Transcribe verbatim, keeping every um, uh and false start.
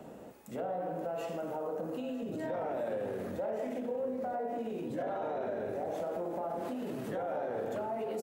जय गीता श्रीमद् भागवतम की जय, जय श्री गौर निताय की जय, जय श्री प्रभुपाद की जय, जय